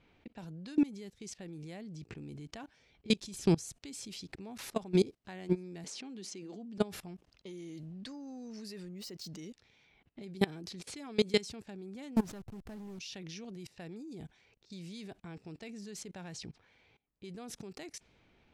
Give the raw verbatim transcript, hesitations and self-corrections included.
par deux médiatrices familiales diplômées d'État et qui sont spécifiquement formées à l'animation de ces groupes d'enfants. Et d'où vous est venue cette idée ? Eh bien, tu le sais, en médiation familiale, nous accompagnons chaque jour des familles qui vivent un contexte de séparation. Et dans ce contexte,